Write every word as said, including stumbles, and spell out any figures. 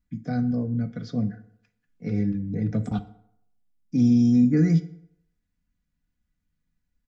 pitando a una persona, el, el papá. Y yo dije,